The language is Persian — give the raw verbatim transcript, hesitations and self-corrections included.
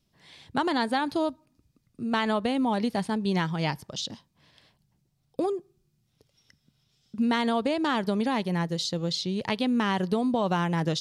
من به نظرم تو منابع مالیت اصلا بی نهایت باشه. اون منابع مردمی رو اگه نداشته باشی، اگه مردم باور نداشته